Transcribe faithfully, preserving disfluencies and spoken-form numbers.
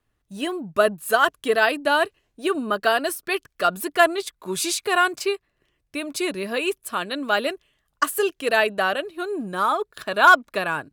یم بدذات کرایہ دار یم مکانس پیٹھ قبضہٕ کرنٕچ کوشش کران چھ، تم چھ رہٲیش ژھانڈن والین اصل کرایہ دارن ہنٛد ناو خراب کران۔